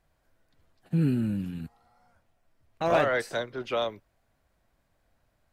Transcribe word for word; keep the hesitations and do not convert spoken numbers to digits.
Hmm. All right. All right, time to jump.